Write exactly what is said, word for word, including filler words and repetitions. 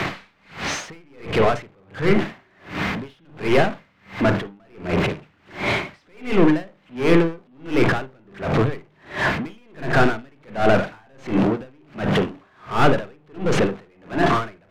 செய்தி அறிக்கை வாசிப்பவர்கள் விஷ்ணு பிரியா மற்றும் மரிய மைக்கேல். ஸ்பெயினில் உள்ள ஏழு முன்னிலை கால்பந்து கிளப்புகள் மில்லியன் கணக்கான அமெரிக்க டாலர் அரசின் உதவி மற்றும் ஆதரவை திரும்ப செலுத்த வேண்டும் என ஆணையிடப்பட்டது.